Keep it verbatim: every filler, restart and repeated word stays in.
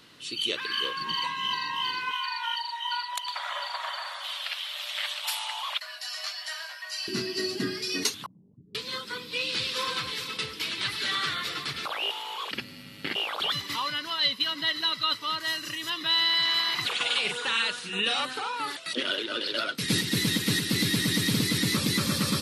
psiquiátrico. A una nueva edición de Locos por el Remember. ¿Estás loco?